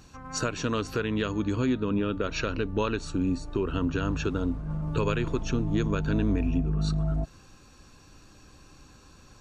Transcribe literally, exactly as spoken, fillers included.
سرشناس‌ترین یهودی‌های دنیا در شهر بال سوئیس دور هم جمع شدن تا برای خودشون یه وطن ملی درست کنن.